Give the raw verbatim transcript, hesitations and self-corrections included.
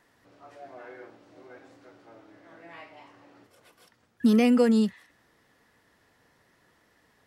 にねんごに